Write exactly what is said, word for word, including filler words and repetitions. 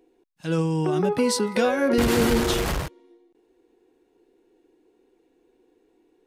Hello, I'm a piece of garbage.